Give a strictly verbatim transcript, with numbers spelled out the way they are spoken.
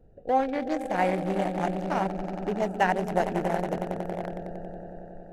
or your desire to be at top because that is what you are looking for.